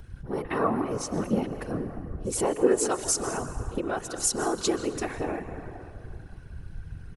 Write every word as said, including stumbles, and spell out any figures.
My hour is not yet come, he said with a soft smile. He must have smiled gently to her.